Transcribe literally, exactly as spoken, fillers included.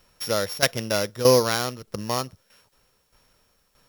This is our second uh, go-around with the month.